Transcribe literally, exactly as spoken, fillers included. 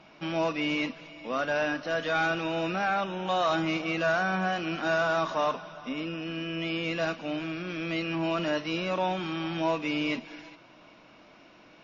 مبين ولا تجعلوا مع الله إلها آخر إني لكم منه نذير مبين